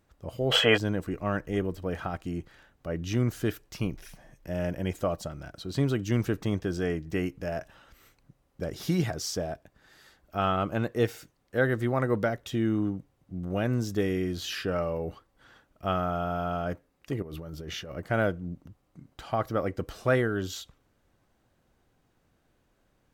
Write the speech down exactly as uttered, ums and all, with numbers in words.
the whole season if we aren't able to play hockey by June fifteenth. And any thoughts on that? So it seems like June fifteenth is a date that that he has set. Um, and if, Eric, if you want to go back to Wednesday's show, uh, I think it was Wednesday's show, I kind of talked about like the players